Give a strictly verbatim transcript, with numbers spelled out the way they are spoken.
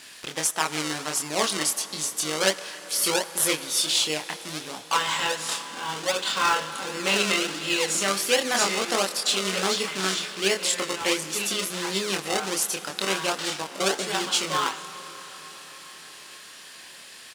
предоставленную возможность и сделает все зависящее от нее. Я усердно работала в течение многих-многих лет, чтобы произвести изменения в области, в которой я глубоко увлечена.